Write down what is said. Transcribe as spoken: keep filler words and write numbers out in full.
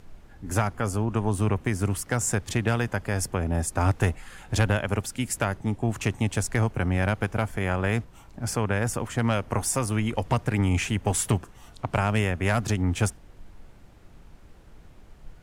K zákazu dovozu ropy z Ruska se přidaly také Spojené státy. Řada evropských státníků, včetně českého premiéra Petra Fialy, z O D S ovšem prosazují opatrnější postup. A právě vyjádření českého